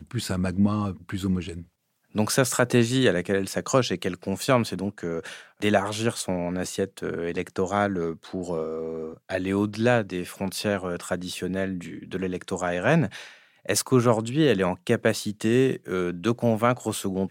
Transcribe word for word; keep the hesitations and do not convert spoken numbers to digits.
plus un magma plus homogène. Donc sa stratégie à laquelle elle s'accroche et qu'elle confirme, c'est donc euh, d'élargir son assiette euh, électorale pour euh, aller au-delà des frontières euh, traditionnelles du, de l'électorat R N. Est-ce qu'aujourd'hui, elle est en capacité euh, de convaincre au second